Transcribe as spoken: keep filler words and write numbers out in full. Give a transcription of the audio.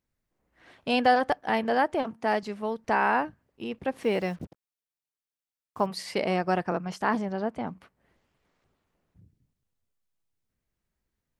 E ainda dá, ainda dá tempo, tá? De voltar e ir pra feira. Como se, é, agora acaba mais tarde, ainda dá tempo.